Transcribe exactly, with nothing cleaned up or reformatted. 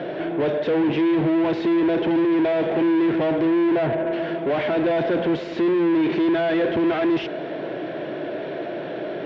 والتوجيه وسيلة إلى كل فضيلة، وحداثة السن كناية عن